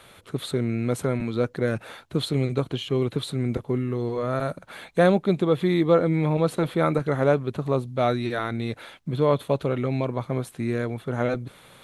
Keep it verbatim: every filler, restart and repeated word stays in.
تفصل من مثلا مذاكرة، تفصل من ضغط الشغل، تفصل من ده كله. آه، يعني ممكن تبقى في بر... هو مثلا في عندك رحلات بتخلص بعد يعني، بتقعد فترة اللي هم أربع خمس أيام، وفي رحلات